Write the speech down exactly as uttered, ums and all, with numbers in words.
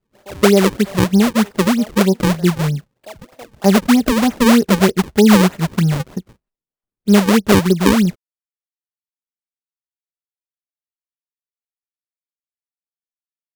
что я лишусь возможности видеть его каждый день. А ведь мне тогда самой уже исполнилось восемнадцать. Но глупая влюбленность